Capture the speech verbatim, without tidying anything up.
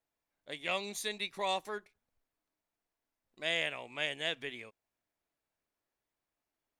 A young Cindy Crawford. Man, oh man, that video.